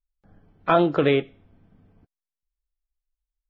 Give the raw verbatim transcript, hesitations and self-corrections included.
อังกฤษ